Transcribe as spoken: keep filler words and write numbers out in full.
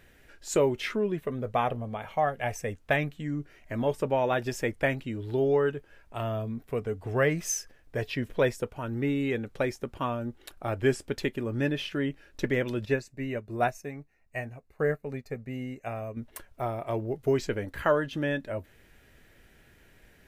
So truly from the bottom of my heart, I say thank you. And most of all, I just say thank you, Lord, um, for the grace that you've placed upon me and placed upon uh, this particular ministry to be able to just be a blessing and prayerfully to be um, uh, a voice of encouragement, of